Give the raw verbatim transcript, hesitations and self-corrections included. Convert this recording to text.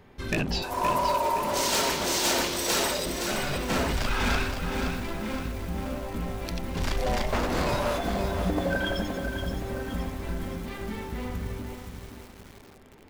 Vent, vent.